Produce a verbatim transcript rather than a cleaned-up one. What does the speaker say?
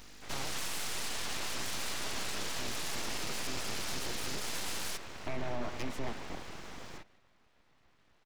Pero es cierto.